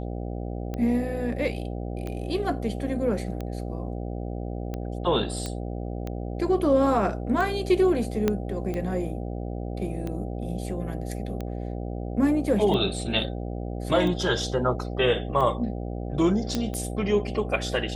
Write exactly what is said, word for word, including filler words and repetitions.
えー、え、い今って一人暮らしなんですか？そうです。ってことは、毎日料理してるってわけじゃないっていう印象なんですけど、毎日はしてそうるんですですか？ね。毎そ日はしてなくて、まあ、う、うん土日に作り置きとかしたり